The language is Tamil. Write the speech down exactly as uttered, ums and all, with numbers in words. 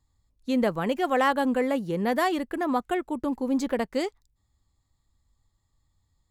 இந்த வணிக வளாகங்கள்ல என்னதான் இருக்குன்னு மக்கள் கூட்டம் குவிஞ்சு கிடக்கு.